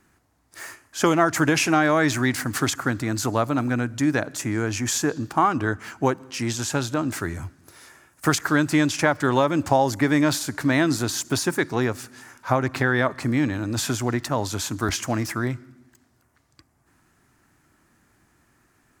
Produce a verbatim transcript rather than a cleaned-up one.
So in our tradition, I always read from First Corinthians eleven. I'm going to do that to you as you sit and ponder what Jesus has done for you. First Corinthians chapter eleven, Paul's giving us the commands specifically of how to carry out communion. And this is what he tells us in verse twenty-three.